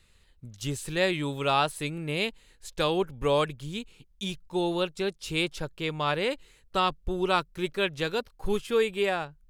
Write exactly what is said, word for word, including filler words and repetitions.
जिसलै युवराज सिंह ने Stuart broad गी इक ओवर च छे छक्के मारे तां पूरा क्रिकट जगत खुश होई गेआ।